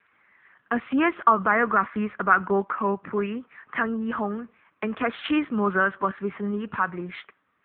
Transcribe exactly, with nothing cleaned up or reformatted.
A series of biographies about Goh Koh Pui, Tan Yee Hong, and Catchish Moses was recently published.